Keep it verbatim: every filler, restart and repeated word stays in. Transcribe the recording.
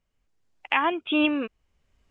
عن تيم